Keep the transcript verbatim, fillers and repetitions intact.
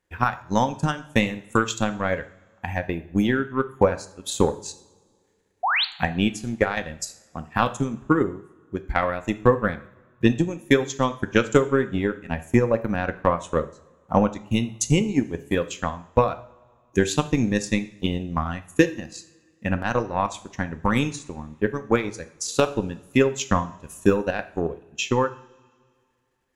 Hi, longtime fan, first-time writer. I have a weird request of sorts. I need some guidance on how to improve with Power Athlete programming. Been doing Fieldstrong for just over a year, and I feel like I'm at a crossroads. I want to continue with Fieldstrong, but there's something missing in my fitness, and I'm at a loss for trying to brainstorm different ways I can supplement Fieldstrong to fill that void. In short,